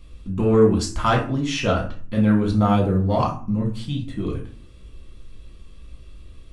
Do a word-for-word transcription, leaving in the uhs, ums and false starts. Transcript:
The door was tightly shut, and there was neither lock nor key to it.